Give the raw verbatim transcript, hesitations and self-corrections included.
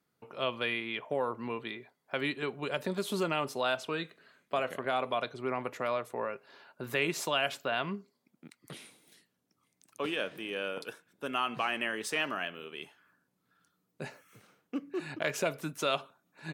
of a horror movie. Have you? I think this was announced last week, but okay. I forgot about it because we don't have a trailer for it. They slash them. Oh yeah, the uh, the non-binary samurai movie. Except it's a